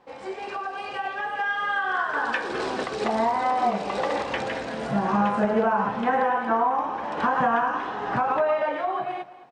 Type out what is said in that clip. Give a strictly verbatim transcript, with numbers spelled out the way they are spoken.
それでは皆さんの旗